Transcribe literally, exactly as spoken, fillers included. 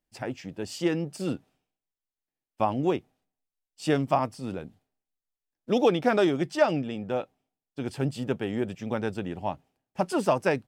采取的先治防卫、先发制人。如果你看到有一个将领的这个层级的北约的军官在这里的话，他至少在